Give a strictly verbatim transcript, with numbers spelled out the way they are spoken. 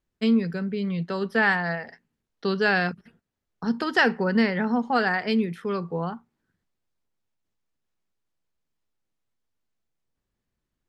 A 女跟 B 女都在都在啊都在国内，然后后来 A 女出了国。